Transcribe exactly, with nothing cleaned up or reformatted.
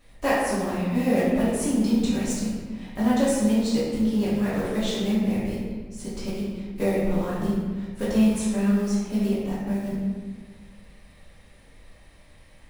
That's all I heard, but it seemed interesting, and I just mentioned it thinking it might refresh your memory a bit, said Teddy, very politely, for Dan's frown was heavy at that moment.